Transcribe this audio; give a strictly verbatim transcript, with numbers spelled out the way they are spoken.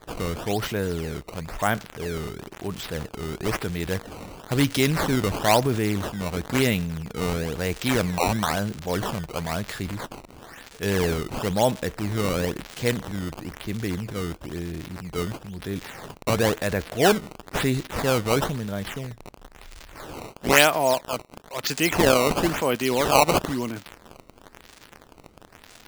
før forslaget kom frem øh, onsdag øh, eftermiddag, har vi igen set, at fagbevægelsen og regeringen øh, reagerer meget, meget voldsomt og meget kritisk. Øh, som om, at det her kan blive et, et kæmpe indgreb øh, i den danske model. Og der, er der grund til så voldsom en reaktion? Ja, og, og, og til det kan jeg også tilføje, det er jo også arbejdsgiverne.